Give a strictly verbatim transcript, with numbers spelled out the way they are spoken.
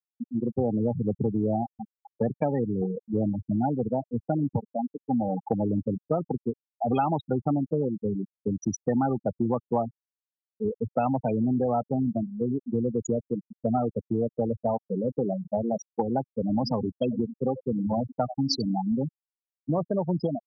un grupo de amigas el otro día acerca de lo, lo emocional, ¿verdad? Es tan importante como, como lo intelectual, porque hablábamos precisamente del, del, del sistema educativo actual. Eh, estábamos ahí en un debate en donde yo, yo les decía que el sistema educativo actual está obsoleto. La verdad, la escuela que tenemos ahorita yo creo que no está funcionando. No es que no funciona,